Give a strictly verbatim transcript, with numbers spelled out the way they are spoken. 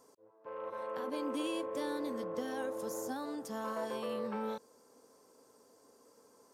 I've been deep down in the dirt for some time.